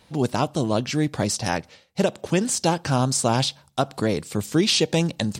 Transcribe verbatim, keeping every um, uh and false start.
without the luxury price tag. Hit up quince.com slash upgrade for free shipping and